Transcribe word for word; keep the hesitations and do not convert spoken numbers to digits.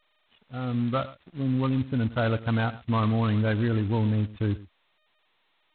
Um, but when Williamson and Taylor come out tomorrow morning, they really will need to